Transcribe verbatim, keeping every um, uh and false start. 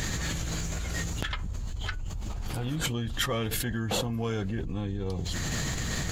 I usually try to figure some way of getting a uh,